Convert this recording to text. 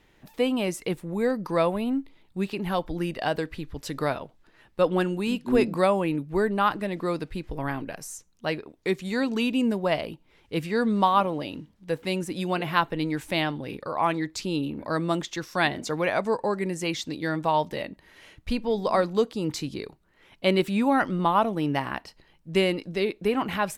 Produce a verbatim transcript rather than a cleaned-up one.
Thing is, if we're growing, we can help lead other people to grow. But when we quit mm-hmm. growing, we're not going to grow the people around us. Like if you're leading the way, if you're modeling the things that you want to happen in your family or on your team or amongst your friends or whatever organization that you're involved in, people are looking to you. And if you aren't modeling that, then they, they don't have